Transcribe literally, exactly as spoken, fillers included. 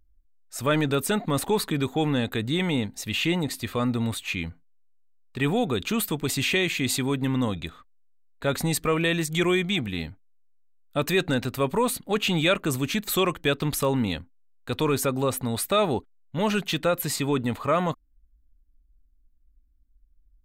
С вами доцент Московской Духовной Академии, священник Стефан Демусчи. Тревога – чувство, посещающее сегодня многих. Как с ней справлялись герои Библии? Ответ на этот вопрос очень ярко звучит в сорок пятом псалме, который, согласно уставу, может читаться сегодня в храмах